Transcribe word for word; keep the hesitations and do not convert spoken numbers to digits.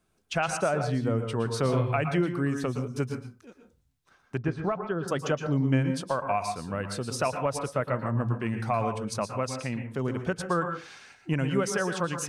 chastise you though, George. So I do agree. So the, the, the disruptors like JetBlue Mint are awesome, right? So the Southwest effect, I remember being in college when Southwest came Philly to Pittsburgh. You know, U S Air was charging